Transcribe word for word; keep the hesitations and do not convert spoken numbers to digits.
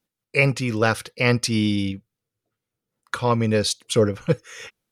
anti-left, anti-communist sort of